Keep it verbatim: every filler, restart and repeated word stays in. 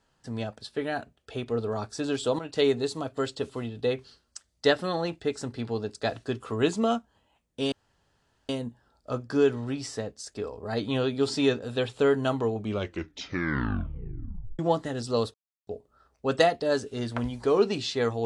me up is figuring out paper, the rock, scissors. So I'm going to tell you, this is my first tip for you today. Definitely pick some people that's got good charisma and, and a good reset skill, right? You know, you'll see a, their third number will be like a two. You want that as low as possible. What that does is when you go to these shareholders,